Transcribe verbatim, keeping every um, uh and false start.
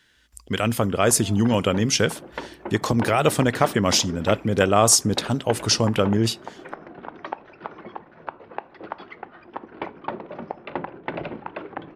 mit Anfang dreißig ein junger Unternehmenschef. Wir kommen gerade von der Kaffeemaschine. Da hat mir der Lars mit handaufgeschäumter Milch